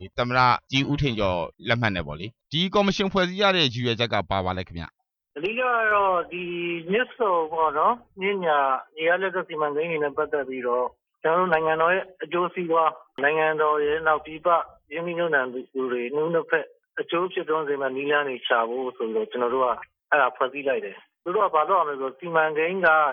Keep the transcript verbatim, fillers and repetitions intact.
တမရကြီးဦးထင်ကျော်လက်မှတ်နဲ့ပေါ့လေဒီကော်မရှင်ဖွဲ့စည်းရတဲ့ရည်ရွယ်ချက်ကပါပါလဲခင်ဗျအဓိကတော့ဒီမြစ်ဆုံပေါ့နော်ညညာနေရာလက်စီမံကိန်းတွေနဲ့ပတ်သက်ပြီးတော့ကျွန်တော်တို့နိုင်ငံတော်ရဲ့အကျိုးစီးပွားနိုင်ငံတော်ရဲ့နောက်ပြည်ပရင်းနှီးမြှုပ်နှံသူတွေနှုတ်နှစ်ဖက်အကျိုးဖြစ်သွင်းစေမယ့်နည်းလမ်းတွေရှာဖို့ဆိုတော့ကျွန်တော်တို့ကအဲ့ဒါဖွဲ့စည်းလိုက်တယ်သူတို့ကဘာလို့အောင်လဲဆိုစီမံကိန်းက